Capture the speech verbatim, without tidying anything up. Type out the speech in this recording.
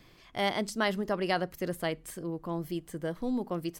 Uh, antes de mais, muito obrigada por ter aceito o convite da Rumo, o convite